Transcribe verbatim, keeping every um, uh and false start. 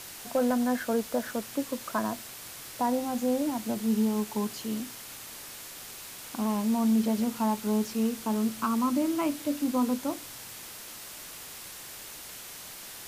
করলাম না, শরীরটা সত্যি খুব খারাপ। তারই মাঝে একটা ভিডিও করছি। আর মন মেজাজও খারাপ রয়েছে, কারণ আমাদের লাইফটা কি বলতো,